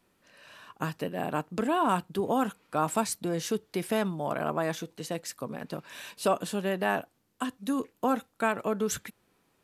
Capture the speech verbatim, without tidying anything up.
Att det där, att bra att du orkar fast du är sjuttiofem år, eller var jag sjuttiosex kommer jag inte ihåg. Så, så det där, att du orkar och du